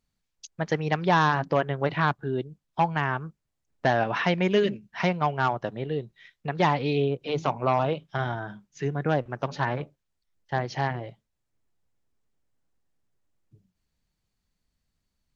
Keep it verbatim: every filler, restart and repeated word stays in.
มันจะมีน้ำยาตัวหนึ่งไว้ทาพื้นห้องน้ำแต่ให้ไม่ลื่นให้เงาเงาแต่ไม่ลื่นน้ำยาเอเอสองร้อยอ่าซื้อมาด้วยมันต้องใช้ใช่ใช่